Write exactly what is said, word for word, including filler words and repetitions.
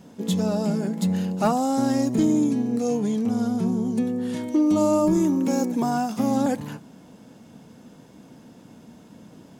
Church, I've been going on, knowing that my heart